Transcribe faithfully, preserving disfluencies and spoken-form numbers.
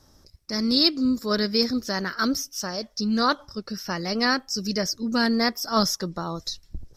Daneben wurde während seiner Amtszeit die Nordbrücke verlängert sowie das U-Bahn-Netz ausgebaut.